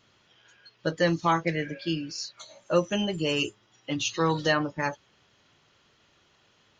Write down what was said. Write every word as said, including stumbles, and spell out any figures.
but then pocketed the keys, opened the gate, and strolled down the path.